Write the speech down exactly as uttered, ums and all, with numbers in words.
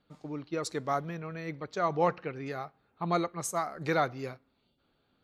कबूल किया, उसके बाद में इन्होंने एक बच्चा अबॉर्ट कर दिया, हमल अपना सा गिरा दिया।